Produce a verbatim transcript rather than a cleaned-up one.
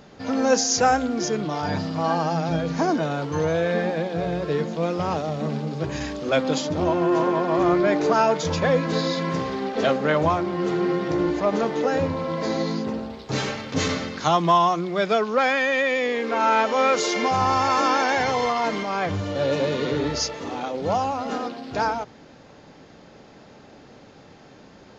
The sun's in my heart and I'm ready for love. Let the stormy clouds chase everyone from the place. Come on with the rain, I've a smile on my face. I'll walk down